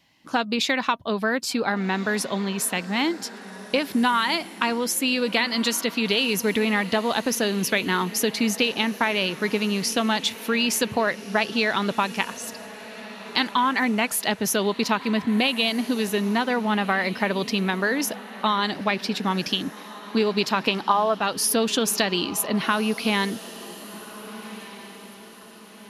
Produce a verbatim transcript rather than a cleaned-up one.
Club, be sure to hop over to our members only segment. If not, I will see you again in just a few days. We're doing our double episodes right now. So Tuesday and Friday, we're giving you so much free support right here on the podcast. And on our next episode, we'll be talking with Megan, who is another one of our incredible team members on Wife Teacher Mommy team. We will be talking all about social studies and how you can